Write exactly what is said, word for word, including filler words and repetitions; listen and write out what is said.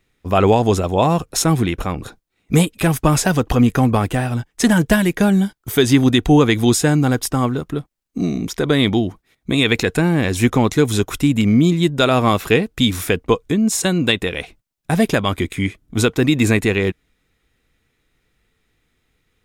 valoir vos avoirs sans vous les prendre. Mais quand vous pensez à votre premier compte bancaire, tu sais, dans le temps à l'école, là, vous faisiez vos dépôts avec vos scènes dans la petite enveloppe. Là. Hum, c'était bien beau. Mais avec le temps, ce vieux compte-là vous a coûté des milliers de dollars en frais puis vous ne faites pas une scène d'intérêt. Avec la Banque Q, vous obtenez des intérêts